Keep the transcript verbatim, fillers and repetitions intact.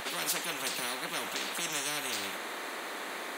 Các bạn sẽ cần phải tháo cái bảo vệ pin này ra để